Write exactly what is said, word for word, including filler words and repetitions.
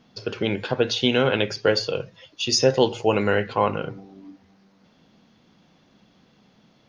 Between a cappuccino and espresso, she settled for an Americano.